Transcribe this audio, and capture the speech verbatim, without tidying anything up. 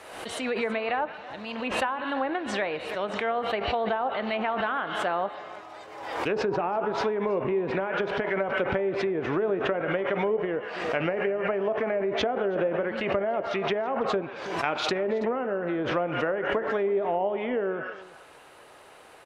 See what you're made of? I mean, we saw it in the women's race. Those girls, they pulled out and they held on, so. This is obviously a move. He is not just picking up the pace. He is really trying to make a move here. And maybe everybody looking at each other, they better keep an eye out. C J Albertson, outstanding runner. He has run very quickly all year.